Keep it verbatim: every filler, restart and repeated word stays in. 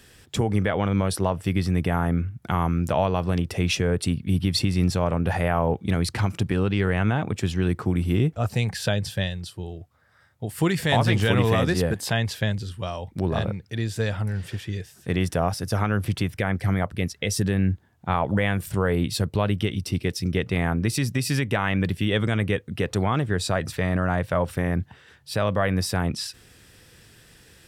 talking about one of the most loved figures in the game, um, the I Love Lenny t-shirts. He, he gives his insight onto how, you know, his comfortability around that, which was really cool to hear. I think Saints fans will, well, footy fans in general fans, love this, yeah. but Saints fans as well. We'll love and it. it is their one hundred fiftieth. It is, Dus. It's one hundred fiftieth game coming up against Essendon, uh, round three. So bloody get your tickets and get down. This is this is a game that if you're ever going to get get to one, if you're a Saints fan or an A F L fan, celebrating the Saints,